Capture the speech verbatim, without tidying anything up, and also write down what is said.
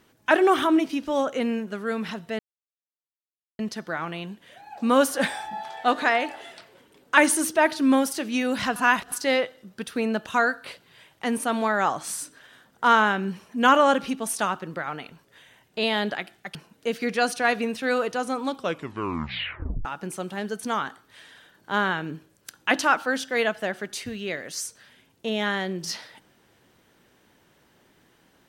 I don't know how many people in the room have been to Browning. Most, okay. I suspect most of you have passed it between the park and somewhere else. Um, not a lot of people stop in Browning. And I, I, if you're just driving through, it doesn't look like a very stop, and sometimes it's not. Um, I taught first grade up there for two years. And